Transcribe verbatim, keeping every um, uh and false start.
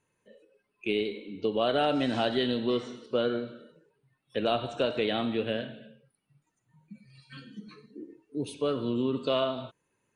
कि दोबारा मिनहाज नबूवत पर खिलाफत का क़याम जो है उस पर हुजूर का